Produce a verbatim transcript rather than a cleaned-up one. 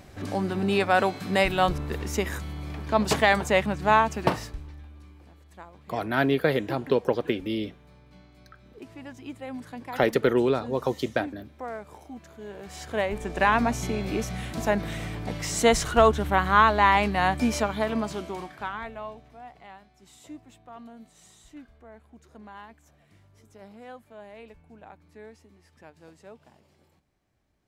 Om de manier waarop Nederland zich kan beschermen tegen het water. Dus ก่อนหน้านี้ก็เห็นทำตัวปกติดีใครจะไปรู้ล่ะว่าเขาคิดแบบนั้น goed geschreven dramaserie is. Het zijn zes grote verhaallijnen die zo helemaal zo door elkaar lopen. En het is super spannend, super goed gemaakt. Er zitten heel veel hele coole acteurs in, dus ik zou sowieso kijken.